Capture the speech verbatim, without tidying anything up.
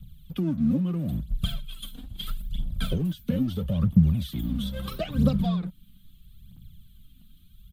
Número u. Uns peus de porc boníssims. Peus de porc!